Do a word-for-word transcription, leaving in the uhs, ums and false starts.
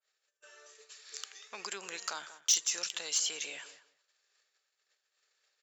угрюм река четвертая серия